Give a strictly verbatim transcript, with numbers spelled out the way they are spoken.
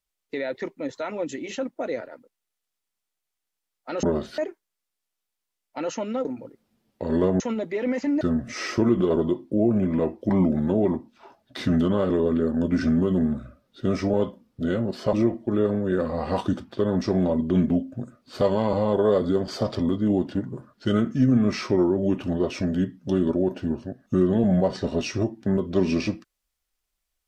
terwijl Türkmenistan önce işal pare arabe. Ana sonlar, ana sonlar olmalı. Allah sonuna vermesinler. Şöyle de arada on yıllık kulluğunda olup kimden ayrılalayağını düşünmedin mi? Sen şu an ne sacık kulağımı ya hakikaten çok aldın duk mu? Sana haracağın satılı diye oturuyorlar. Senin iminle şolara götürmez aşın deyip gaygar oturuyorsun. Öyle maslahatçı yok bunda dırcışıp